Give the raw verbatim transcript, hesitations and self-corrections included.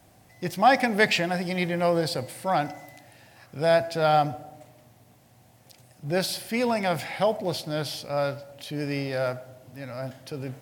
It's my conviction, I think you need to know this up front, that um, this feeling of helplessness uh, to the uh, you know to the